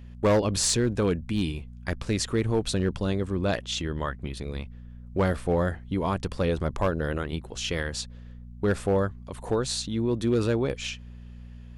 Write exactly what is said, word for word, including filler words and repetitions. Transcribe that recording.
"Well, absurd though it be, I place great hopes on your playing of roulette," she remarked musingly. "Wherefore, you ought to play as my partner and on equal shares. Wherefore, of course, you will do as I wish."